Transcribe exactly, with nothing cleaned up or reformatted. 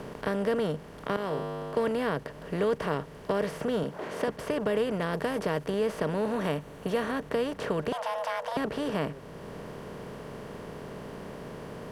अंगमी, आओ, कोन्याक, लोथा और स्मी सबसे बड़े नागा जातीय समूह हैं। यहाँ कई छोटी जनजातियाँ भी हैं।